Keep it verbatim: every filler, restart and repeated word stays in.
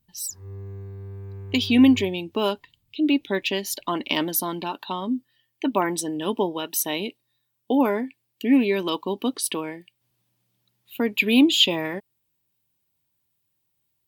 The Human Dreaming book can be purchased on Amazon dot com, the Barnes and Noble website, or through your local bookstore. For DreamShare,